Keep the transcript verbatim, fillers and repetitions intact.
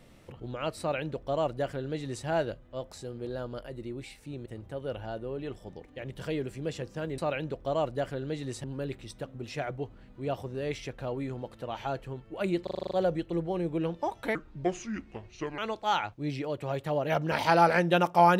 وما عاد صار عنده قرار داخل المجلس هذا. اقسم بالله ما ادري وش في تنتظر هذول الخضر. يعني تخيلوا في مشهد ثاني صار عنده قرار داخل المجلس، الملك يستقبل شعبه وياخذ ايش شكاويهم واقتراحاتهم، واي طلب يطلبونه يقول لهم اوكي بسيطه سمعنا طاعه، ويجي اوتو هاي تاور يا ابن الحلال عندنا قوانين